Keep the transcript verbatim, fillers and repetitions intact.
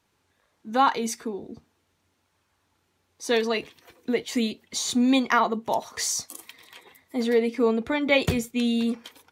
That is cool. So it's like literally mint out of the box. It's really cool. And the print date is the